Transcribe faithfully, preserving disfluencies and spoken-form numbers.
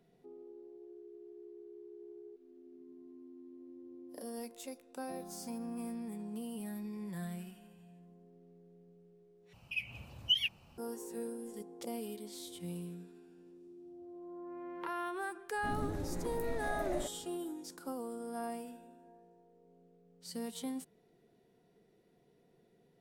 Electric birds sing in the neon night. Go through the data stream. I'm a ghost in the machine's cold light, searching for